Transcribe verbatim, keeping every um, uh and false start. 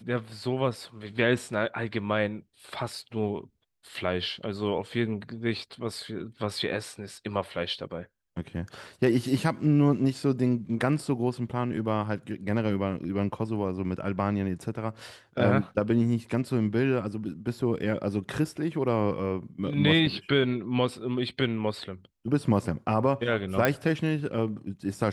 Ja, sowas, wir essen all- allgemein fast nur Fleisch. Also auf jedem Gericht, was wir, was wir essen, ist immer Fleisch dabei. Okay. Ja, ich, ich habe nur nicht so den ganz so großen Plan über halt ge- generell über, über den Kosovo, also mit Albanien et cetera. Ähm, Aha. Da bin ich nicht ganz so im Bilde. Also b- bist du eher also christlich oder äh, m- Nee, ich moslemisch? bin Mos ich bin Moslem. Du bist Moslem, aber Ja, genau. fleischtechnisch äh, ist da